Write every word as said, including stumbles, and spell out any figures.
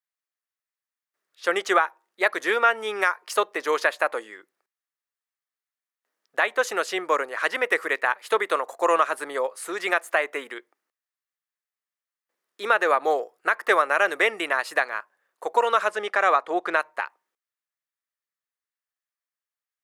初日は約じゅうまんにんが競って乗車したという。大都市のシンボルに初めて触れた人々の心の弾みを数字が伝えている。今ではもうなくてはならぬ便利な足だが、心の弾みからは遠くなった。